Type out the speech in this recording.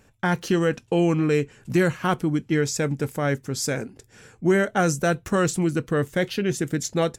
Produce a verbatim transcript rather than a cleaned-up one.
accurate only, they're happy with their seventy-five percent. Whereas that person who is the perfectionist, if it's not